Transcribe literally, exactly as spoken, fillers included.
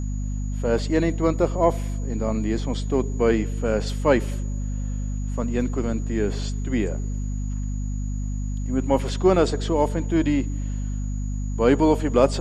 vers eenentwintig af, en dan lees ons tot by vers vyf van een Korintiërs twee. Jy moet maar verskoon as ek so af en toe die Bybel of die bladsy